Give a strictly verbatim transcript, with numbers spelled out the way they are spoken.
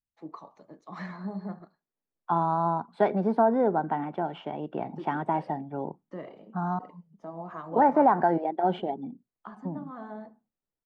出口的那种。哦，所以你是说日文本来就有学一点，想要再深入？对，哦，中文、韩文，我也是两个语言都学呢。啊，真的吗？嗯、